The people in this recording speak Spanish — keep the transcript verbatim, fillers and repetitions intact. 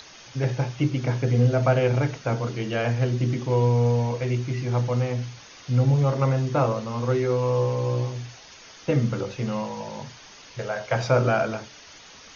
de estas típicas que tienen la pared recta, porque ya es el típico edificio japonés no muy ornamentado, no rollo templo, sino que la casa, la, la